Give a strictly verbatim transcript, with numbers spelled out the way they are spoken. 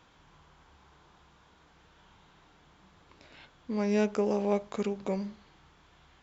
моя голова кругом